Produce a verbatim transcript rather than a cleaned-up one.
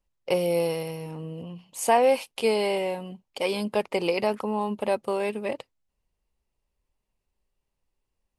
Em, ¿sabes que, que hay en cartelera como para poder ver?